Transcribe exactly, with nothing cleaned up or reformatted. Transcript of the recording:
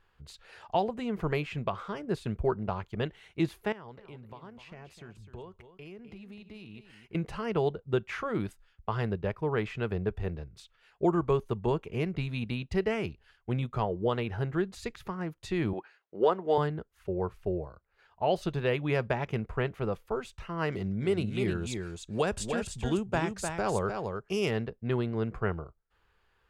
All of the information behind this important document is found in von Schatzer's book and D V D entitled The Truth Behind the Declaration of Independence. Order both the book and D V D today when you call one eight hundred, six five two, one one four four. Also today, we have back in print for the first time in many, in many years, years Webster's, Webster's Blueback, Blueback Speller, Speller and New England Primer.